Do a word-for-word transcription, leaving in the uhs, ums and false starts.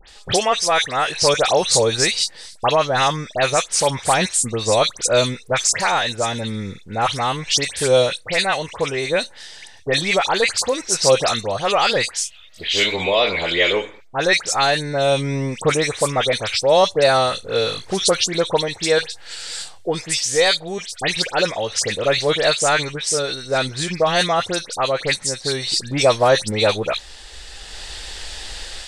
Thomas Wagner ist heute aushäusig, aber wir haben Ersatz vom Feinsten besorgt. Ähm, das K in seinem Nachnamen steht für Kenner und Kollege. Der liebe Alex Kunz ist heute an Bord. Hallo Alex. Schönen guten Morgen, hallihallo. Alex, ein ähm, Kollege von Magenta Sport, der äh, Fußballspiele kommentiert und sich sehr gut eigentlich mit allem auskennt. Oder ich wollte erst sagen, du bist äh, da im Süden beheimatet, aber kennst dich natürlich ligaweit mega gut ab.